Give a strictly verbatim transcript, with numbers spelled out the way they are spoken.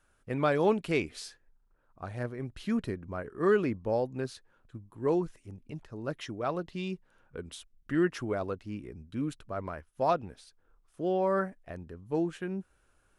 In my own case, I have imputed my early baldness to growth in intellectuality and spirituality induced by my fondness for and devotion